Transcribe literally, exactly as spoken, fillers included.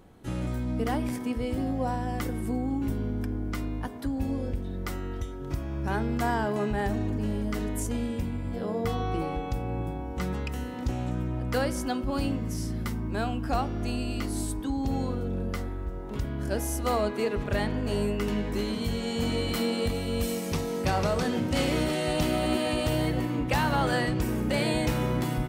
Bydd rhaid chdi fyw ar fwg a dŵr pan ddaw o mewn i'r tŷ o byw. A does na'm pwynt mewn codi stŵr chys fod i'r brenin du. Gafal yn dyn, gafal yn dyn,